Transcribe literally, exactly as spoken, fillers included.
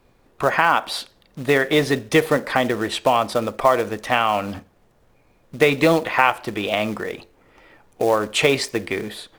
perhaps there is a different kind of response on the part of the town. They don't have to be angry or chase the goose.